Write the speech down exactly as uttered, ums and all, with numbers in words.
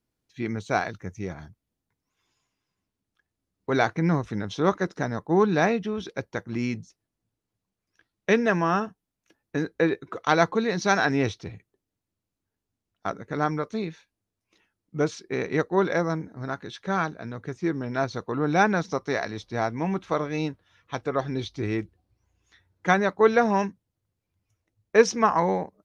في مسائل كثيرة، ولكنه في نفس الوقت كان يقول لا يجوز التقليد، إنما على كل إنسان أن يجتهد. هذا كلام لطيف، بس يقول أيضا هناك إشكال أنه كثير من الناس يقولون لا نستطيع الاجتهاد، مو متفرغين حتى نروح نجتهد. كان يقول لهم اسمعوا